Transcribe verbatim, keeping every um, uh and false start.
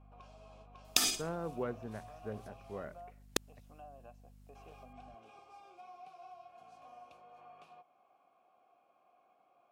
There was an accident at work. Es una de las especies dominantes.